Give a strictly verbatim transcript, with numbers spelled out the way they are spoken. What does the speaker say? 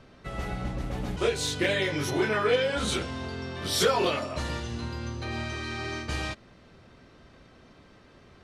This game's winner is Zelda.